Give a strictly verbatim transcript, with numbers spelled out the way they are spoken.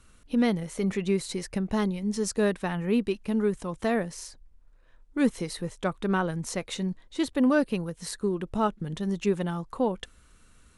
Jimenez introduced his companions as Gerd van Riebeek and Ruth Ortheris. Ruth is with Doctor Mallon's section. She's been working with the school department and the juvenile court.